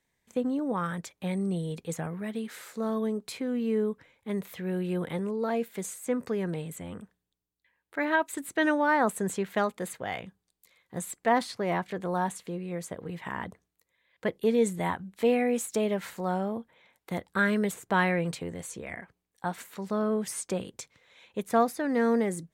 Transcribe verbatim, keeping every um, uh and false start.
Everything you want and need is already flowing to you and through you, and life is simply amazing. Perhaps it's been a while since you felt this way, especially after the last few years that we've had. But it is that very state of flow that I'm aspiring to this year, a flow state. It's also known as